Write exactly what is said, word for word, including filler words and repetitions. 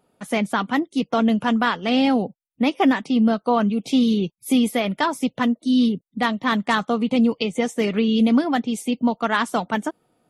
แสนสามพัน กีบต่อ หนึ่งพัน บาทแล้วในขณะที่เมื่อก่อนอยู่ที่ สี่แสนเก้าสิบพัน กีบดังทานกล่าวต่อวิทยุเอเชียเสรีในเมื่อวันที่สิบมกราคมสองพัน